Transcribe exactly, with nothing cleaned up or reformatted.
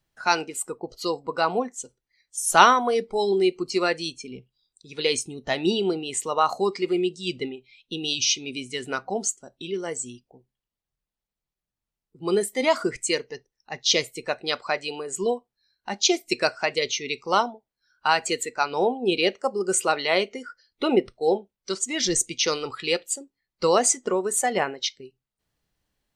Хангельско-купцов-богомольцев самые полные путеводители, являясь неутомимыми и словоохотливыми гидами, имеющими везде знакомство или лазейку. В монастырях их терпят отчасти как необходимое зло, отчасти как ходячую рекламу, а отец-эконом нередко благословляет их то метком, то свежеиспеченным хлебцем, то осетровой соляночкой.